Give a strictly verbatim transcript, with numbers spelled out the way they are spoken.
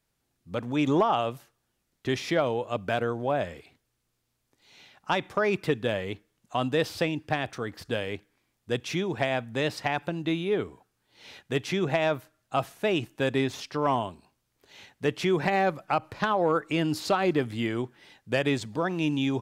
but we love to show a better way. I pray today, on this Saint Patrick's Day, that you have this happen to you, that you have a faith that is strong, that you have a power inside of you that is bringing you